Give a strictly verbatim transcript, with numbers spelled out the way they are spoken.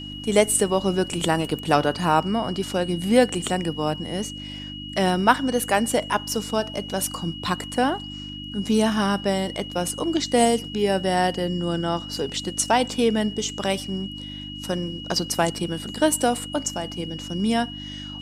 die letzte Woche wirklich lange geplaudert haben und die Folge wirklich lang geworden ist, äh, machen wir das Ganze ab sofort etwas kompakter. Wir haben etwas umgestellt. Wir werden nur noch so im Schnitt zwei Themen besprechen, von, also zwei Themen von Christoph und zwei Themen von mir.